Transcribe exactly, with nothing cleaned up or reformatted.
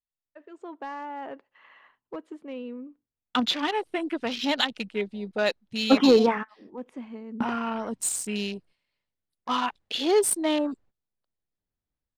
I feel so bad. What's his name? I'm trying to think of a hint I could give you, but the Okay, whole yeah, what's a hint? uh, let's see. Uh, his name